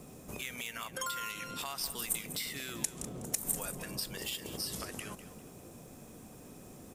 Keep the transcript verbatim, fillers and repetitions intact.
give me an opportunity to possibly do two weapons missions if I do